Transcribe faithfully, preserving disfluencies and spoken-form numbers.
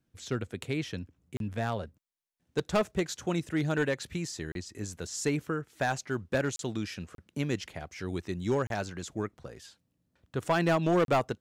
certification invalid. The ToughPix twenty-three hundred X P series is the safer, faster, better solution for image capture within your hazardous workplace. To find out more about the